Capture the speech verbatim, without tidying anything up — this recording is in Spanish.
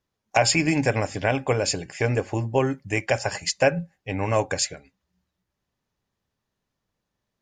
Ha sido internacional con la selección de fútbol de Kazajistán en una ocasión.